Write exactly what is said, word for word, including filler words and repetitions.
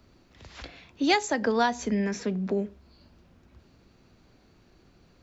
я согласен на судьбу